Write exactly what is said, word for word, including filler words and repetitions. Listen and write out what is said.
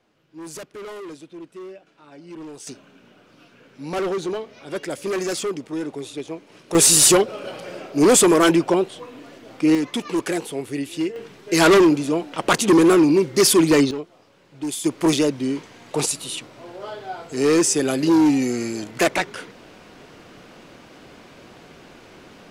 Nous appelons les autorités à y renoncer. Malheureusement, avec la finalisation du projet de constitution, constitution, nous nous sommes rendus compte que toutes nos craintes sont vérifiées. Et alors nous disons, à partir de maintenant, nous nous désolidarisons de ce projet de constitution. Et c'est la ligne d'attaque